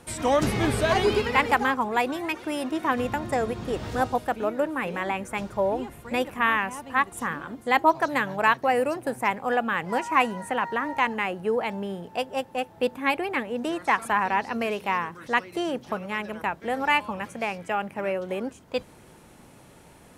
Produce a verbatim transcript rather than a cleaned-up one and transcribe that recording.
การกลับมาของ Lightning McQueen ที่คราวนี้ต้องเจอวิกฤตเมื่อพบกับรถรุ่นใหม่มาแรงแซงโค้งใน Cars ภาค สาม และพบกับหนังรักวัยรุ่นสุดแสนโอลหม่านเมื่อชายหญิงสลับร่างกันใน You and Me เอ็กซ์ เอ็กซ์ เอ็กซ์ ปิดท้ายด้วยหนังอินดี้จากสหรัฐอเมริกา Lucky ผลงานกำกับเรื่องแรกของนักแสดงจอห์น คาร์เรล ลินช์